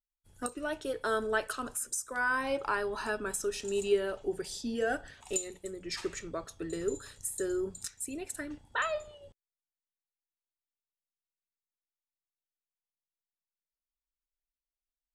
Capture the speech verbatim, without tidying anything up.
Hope you like it. Um, like, comment, subscribe. I will have my social media over here and in the description box below. So see you next time. Bye.